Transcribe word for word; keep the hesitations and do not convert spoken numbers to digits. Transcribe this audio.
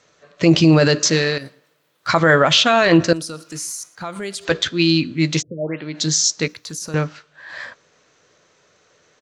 thinking whether to cover Russia in terms of this coverage, but we, we decided we just stick to sort of